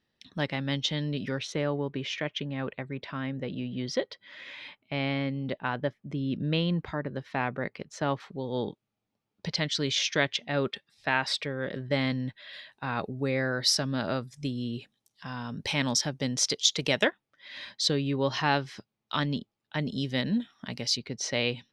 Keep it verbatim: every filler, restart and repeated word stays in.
Like I mentioned, your sail will be stretching out every time that you use it, and uh, the the main part of the fabric itself will potentially stretch out faster than uh, where some of the um, panels have been stitched together. So you will have une- uneven, I guess you could say,